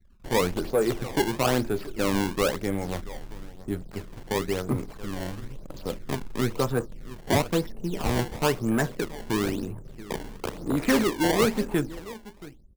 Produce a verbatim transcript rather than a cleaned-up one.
pause. It's like if you put the scientist film, right, game over. You've paused the evidence. No, that's it. We've got a automatically or cosmetically. You could, you could